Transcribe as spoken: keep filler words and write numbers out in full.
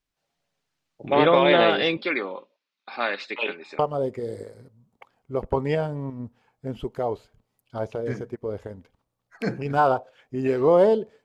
他まいろんな遠距離を、はい、してきたんですよ。fama de que los ponían en su cauce a ese, ese tipo de gente. Y nada, y llegó él